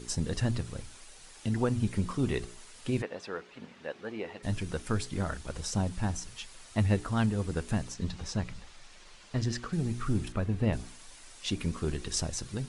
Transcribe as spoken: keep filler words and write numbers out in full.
listened attentively, and when he concluded, gave it as her opinion that Lydia had entered the first yard by the side passage, and had climbed over the fence into the second. As is clearly proved by the veil, she concluded decisively.